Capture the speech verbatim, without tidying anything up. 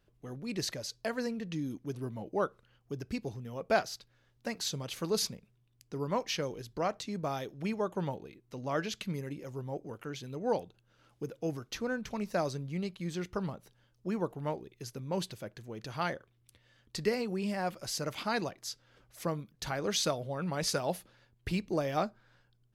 where we discuss everything to do with remote work with the people who know it best. Thanks so much for listening. The Remote Show is brought to you by We Work Remotely, the largest community of remote workers in the world. With over two hundred twenty thousand unique users per month, We Work Remotely is the most effective way to hire. Today we have a set of highlights from Tyler Selhorn, myself, Peep Leah,